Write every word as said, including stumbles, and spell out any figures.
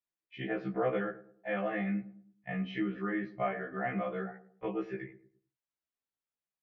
She has a brother, Alain, and she was raised by her grandmother, Felicity.